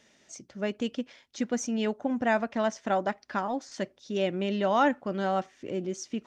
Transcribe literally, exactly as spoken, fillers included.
Se tu vai ter que, tipo assim, eu comprava aquelas fralda calça que é melhor quando ela, eles ficam